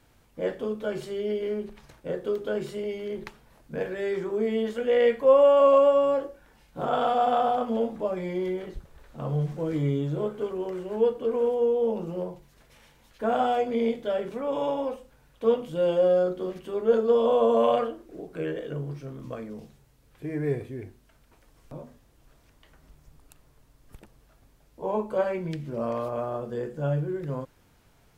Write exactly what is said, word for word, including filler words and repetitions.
Et tout ici, et tout ici, me réjouissent les corps. À mon pays, à mon pays, autoroso, autoroso. Caimita y flus, tot zel, tot alrededor. O que era mucho me bañó. Sí, ve, sí. O caimita de taibruno.